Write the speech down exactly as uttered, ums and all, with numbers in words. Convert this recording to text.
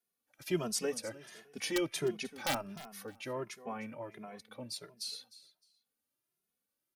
A few months later, the trio toured Japan for George Wein organised concerts.